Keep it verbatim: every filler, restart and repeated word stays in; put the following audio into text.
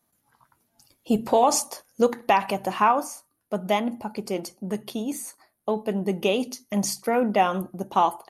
He paused, looked back at the house, but then pocketed the keys, opened the gate and strode down the path